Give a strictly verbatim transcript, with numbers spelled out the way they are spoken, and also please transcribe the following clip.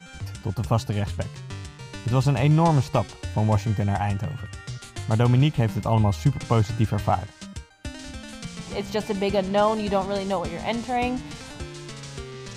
tot de vaste rechtsback. Het was een enorme stap van Washington naar Eindhoven. Maar Dominique heeft het allemaal super positief ervaren. It's just a big unknown. You don't really know what you're entering.